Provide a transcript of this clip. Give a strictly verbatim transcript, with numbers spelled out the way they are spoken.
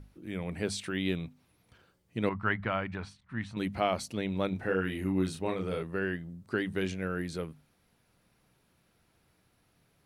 you know, in history. And, you know, a great guy just recently passed named Len Perry, who was one of the very great visionaries of